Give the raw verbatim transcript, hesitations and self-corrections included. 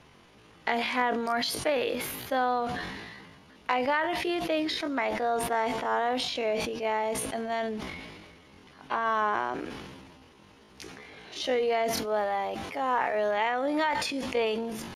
I had more space. So I got a few things from Michaels that I thought I would share with you guys, and then um, show you guys what I got. Really, I only got two things.